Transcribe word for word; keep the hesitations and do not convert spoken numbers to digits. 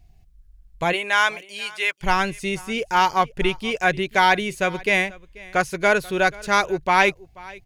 परिणाम ई जे फ्रांसीसी आ अफ्रीकी अधिकारीसभकेँ कसगर सुरक्षा उपाय